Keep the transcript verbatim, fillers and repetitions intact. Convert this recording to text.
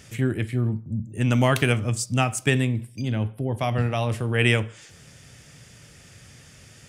If you're if you're in the market of, of not spending, you know, four or five hundred dollars for a radio,